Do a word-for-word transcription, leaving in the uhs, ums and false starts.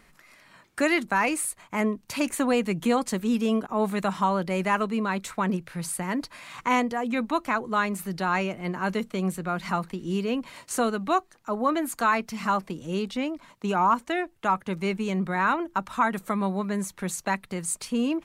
Good advice, and takes away the guilt of eating over the holiday. That'll be my twenty percent. And uh, your book outlines the diet and other things about healthy eating. So the book, A Woman's Guide to Healthy Aging, the author, Doctor Vivian Brown, a part of From a Woman's Perspectives team,